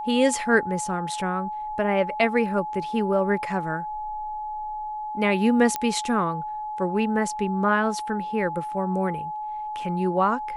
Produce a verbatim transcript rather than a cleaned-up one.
He is hurt, Miss Armstrong, but I have every hope that he will recover. Now you must be strong, for we must be miles from here before morning. Can you walk?"